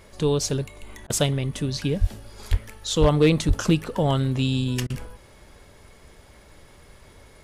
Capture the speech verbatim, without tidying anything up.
store select assignment tools here. So I'm going to click on the